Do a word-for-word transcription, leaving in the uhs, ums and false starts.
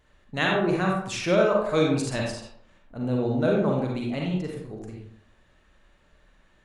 Now we have the Sherlock Holmes test, and there will no longer be any difficulty.